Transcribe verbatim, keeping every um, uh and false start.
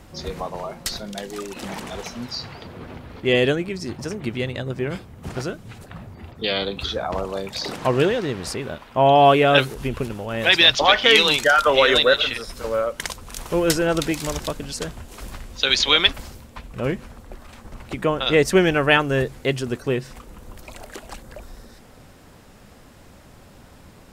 See, by the way, so maybe you can make medicines. Yeah, it only gives you, it doesn't give you any aloe vera, does it? Yeah, it gives you aloe leaves. Oh really? I didn't even see that. Oh yeah, I've um, been putting them away. Maybe that's for healing. I can't gather while your weapons are still out. Oh, there's another big motherfucker just there. So he's swimming? No. Keep going. Oh. Yeah, it's swimming around the edge of the cliff.